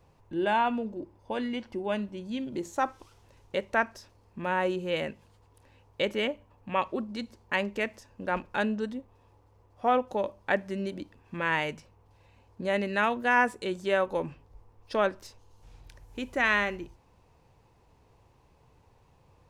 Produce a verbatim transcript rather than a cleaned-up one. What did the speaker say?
laamugu holliti wonde yimɓe sappo e tati maayi heen ete ma uddit enquête ngam andude holko addaniɓe maayde ñande nawgas e jeegom colti hitaande